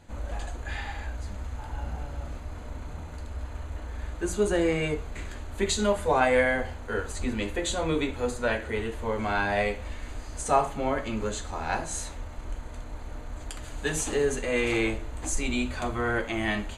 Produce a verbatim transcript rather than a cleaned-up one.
This was a fictional flyer, or excuse me, a fictional movie poster that I created for my sophomore English class. This is a C D cover and